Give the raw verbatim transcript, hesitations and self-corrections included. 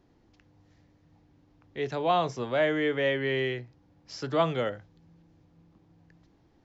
It was very, very stronger.